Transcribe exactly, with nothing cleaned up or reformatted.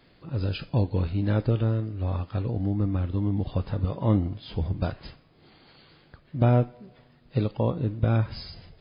ازش آگاهی ندارن، لااقل عموم مردم مخاطب آن صحبت. بعد القاء بحث